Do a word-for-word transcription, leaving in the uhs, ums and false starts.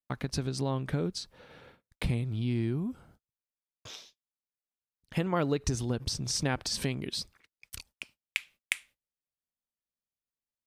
pockets of his long coats. Can you? Henmar licked his lips and snapped his fingers.